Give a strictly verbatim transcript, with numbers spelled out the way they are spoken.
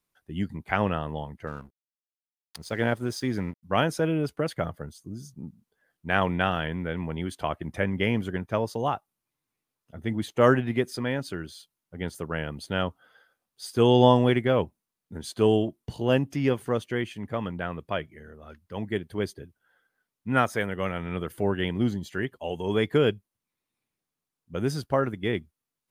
that you can count on long term. The second half of this season, Brian said it at his press conference. This is now nine. Then when he was talking, ten games are going to tell us a lot. I think we started to get some answers against the Rams. Now, still a long way to go. There's still plenty of frustration coming down the pike here. Like, don't get it twisted. I'm not saying they're going on another four-game losing streak, although they could. But this is part of the gig.